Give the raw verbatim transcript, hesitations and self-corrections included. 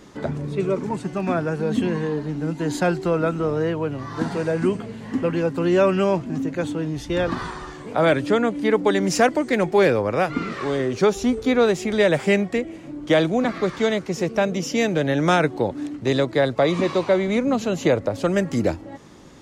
Silva, ¿cómo se toman las declaraciones del intendente de Salto hablando de, bueno, dentro de la L U C, la obligatoriedad o no, en este caso inicial? A ver, yo no quiero polemizar porque no puedo, ¿verdad? Yo sí quiero decirle a la gente que algunas cuestiones que se están diciendo en el marco de lo que al país le toca vivir no son ciertas, son mentiras.